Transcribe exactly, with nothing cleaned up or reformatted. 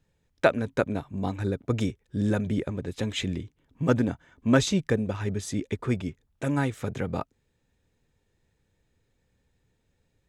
ꯇꯞꯅ ꯇꯞꯅ ꯃꯥꯡꯍꯜꯂꯛꯄꯒꯤ ꯂꯝꯕꯤ ꯑꯃꯗ ꯆꯪꯁꯤꯜꯂꯤ ꯃꯗꯨꯅ ꯃꯁꯤ ꯀꯟꯕ ꯍꯥꯏꯕꯁꯤ ꯑꯩꯈꯣꯏꯒꯤ ꯇꯉꯥꯏꯐꯗ꯭ꯔꯕ